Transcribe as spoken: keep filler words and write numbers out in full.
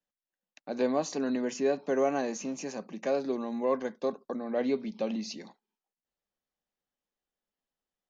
Además, la Universidad Peruana de Ciencias Aplicadas lo nombró rector honorario vitalicio.